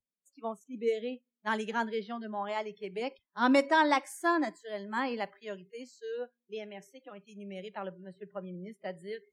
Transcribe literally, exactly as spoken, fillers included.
qui vont se libérer dans les grandes régions de Montréal et Québec, en mettant l'accent naturellement et la priorité sur les M R C qui ont été énumérés par le monsieur le premier ministre, c'est-à-dire